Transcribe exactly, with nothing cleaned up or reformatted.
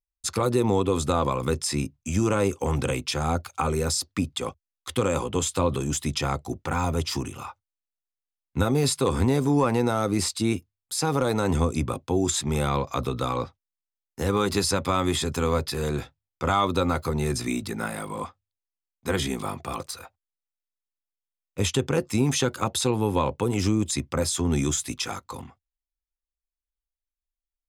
V sklade mu odovzdával veci Juraj Ondrejčák alias Piťo, ktorého dostal do justičáku práve Čurila. Namiesto hnevu a nenávisti sa vraj naňho iba pousmial a dodal: Nebojte sa, pán vyšetrovateľ, pravda nakoniec vyjde najavo. Držím vám palce. Ešte predtým však absolvoval ponižujúci presun justičákom.